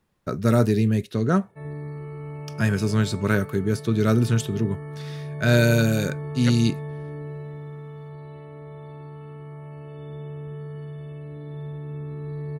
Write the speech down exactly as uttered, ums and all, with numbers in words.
da radi remake toga. Ajme, sad sam već zaboravio koji je bio studio, radili su nešto drugo. E, I...